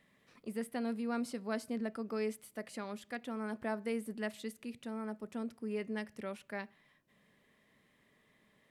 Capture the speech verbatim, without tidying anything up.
I zastanowiłam się właśnie, dla kogo jest ta książka, czy ona naprawdę jest dla wszystkich, czy ona na początku jednak troszkę